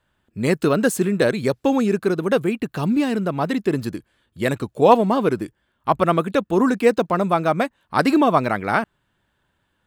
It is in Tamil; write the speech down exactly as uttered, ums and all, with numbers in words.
நேத்து வந்த சிலிண்டர் எப்பவும் இருக்கிறத விட வெயிட் கம்மியா இருந்த மாதிரி தெரிஞ்சது, எனக்கு கோவமா வருது. அப்ப நம்மகிட்ட பொருளுக்கேத்த பணம் வாங்காம அதிகமா வாங்கறாங்களா?